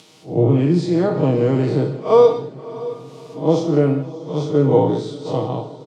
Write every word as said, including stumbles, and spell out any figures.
Well, when you see the airplane there, they said, oh, must have been, must have been bogus somehow.